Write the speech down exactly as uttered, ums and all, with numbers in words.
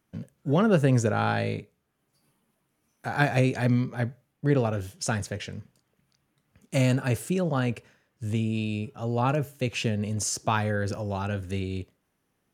One of the things that I, I, I, I'm, I read a lot of science fiction, and I feel like the, a lot of fiction inspires a lot of the